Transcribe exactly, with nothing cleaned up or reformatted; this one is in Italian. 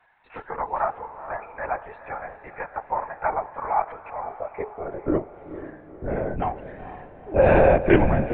visto che ho lavorato nella gestione di piattaforme dall'altro lato, cioè ho avuto anche quelle blu, eh, no, eh, per il momento